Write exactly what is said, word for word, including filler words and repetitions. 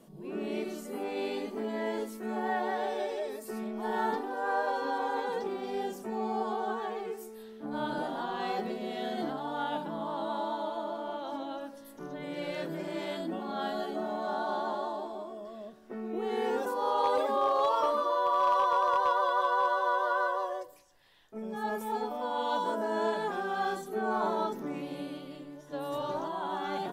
which made his face and heard his voice, alive in our hearts, live in my love with all your heart. Thus the Father has loved me, so I